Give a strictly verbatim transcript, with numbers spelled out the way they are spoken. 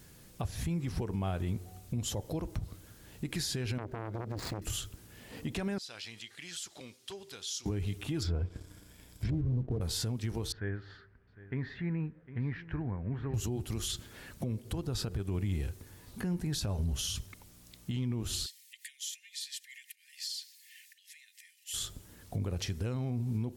a fim de formarem um só corpo e que sejam agradecidos. E que a mensagem de Cristo, com toda a sua riqueza, viva no coração de vocês. Ensinem e instruam uns aos outros com toda a sabedoria. Cantem salmos, hinos e canções espirituais. Louvem a Deus com gratidão no